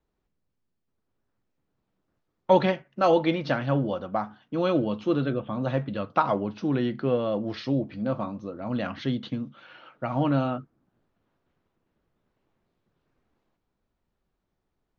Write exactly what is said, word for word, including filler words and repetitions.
OK，那我给你讲一下我的吧，因为我住的这个房子还比较大，我住了一个五十五平的房子，然后两室一厅，然后呢，